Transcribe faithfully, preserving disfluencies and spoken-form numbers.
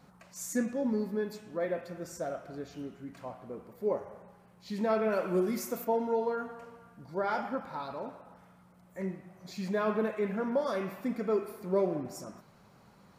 Simple movements right up to the setup position, which we talked about before. She's now going to release the foam roller, grab her paddle, and she's now going to, in her mind, think about throwing something.